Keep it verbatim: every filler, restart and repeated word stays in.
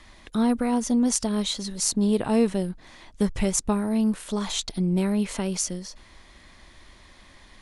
Eyebrows and moustaches were smeared over the perspiring, flushed and merry faces.